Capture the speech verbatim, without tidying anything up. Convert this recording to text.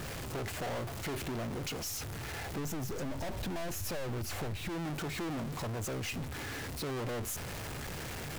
but for fifty languages. This is an optimized service for human-to-human conversation. So that's